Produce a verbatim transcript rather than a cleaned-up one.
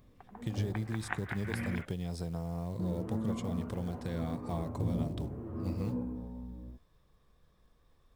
Keďže Ridley Scott nedostane peniaze na uh, pokračovanie Prometea a Covenantu. Uh-huh.